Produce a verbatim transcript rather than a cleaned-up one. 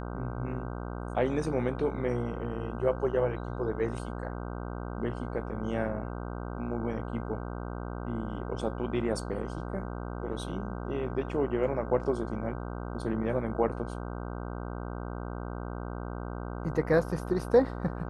Uh-huh. Ahí en ese momento me, eh, yo apoyaba al equipo de Bélgica. Bélgica tenía un muy buen equipo. Y, o sea, tú dirías Bélgica, pero sí, eh, de hecho llegaron a cuartos de final, los eliminaron en cuartos. ¿Y te quedaste triste?